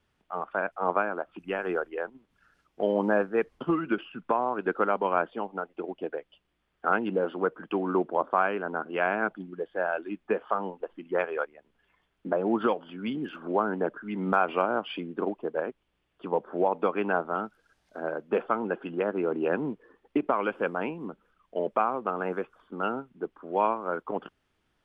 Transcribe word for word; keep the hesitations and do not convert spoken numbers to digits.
envers la filière éolienne. On avait peu de support et de collaboration venant d'Hydro-Québec. Hein, il jouait plutôt low profile en arrière, puis il nous laissait aller défendre la filière éolienne. Bien, aujourd'hui, je vois un appui majeur chez Hydro-Québec qui va pouvoir dorénavant euh, défendre la filière éolienne. Et par le fait même, on parle dans l'investissement de pouvoir euh, contribuer